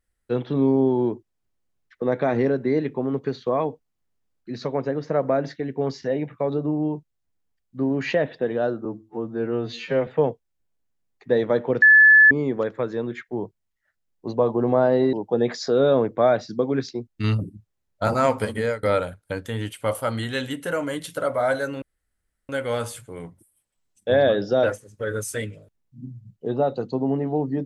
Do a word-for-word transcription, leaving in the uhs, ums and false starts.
tanto no, tipo, na carreira dele como no pessoal, ele só consegue os trabalhos que ele consegue por causa do, do chefe, tá ligado? Do poderoso chefão. Que daí vai cortando e vai fazendo, tipo, os bagulho mais conexão e pá, esses bagulho assim. Uhum. Ah, não, peguei agora. Eu entendi. Tipo, a família literalmente trabalha num negócio, tipo, É, exato, essas coisas assim. exato, é todo mundo envolvido.